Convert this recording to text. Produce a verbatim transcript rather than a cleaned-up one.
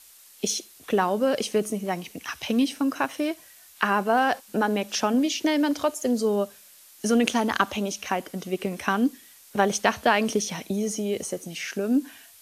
Ich glaube, ich will jetzt nicht sagen, ich bin abhängig vom Kaffee, aber man merkt schon, wie schnell man trotzdem so, so eine kleine Abhängigkeit entwickeln kann, weil ich dachte eigentlich, ja, easy, ist jetzt nicht schlimm.